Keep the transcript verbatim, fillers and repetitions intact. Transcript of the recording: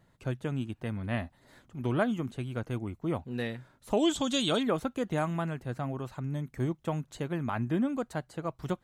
결정이기 때문에 좀 논란이 좀 제기가 되고 있고요. 네. 서울 소재 열여섯 개 대학만을 대상으로 삼는 교육 정책을 만드는 것 자체가 부적